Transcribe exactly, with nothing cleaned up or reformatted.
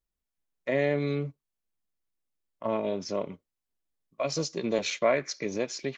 Ähm, also, was ist in der Schweiz gesetzlich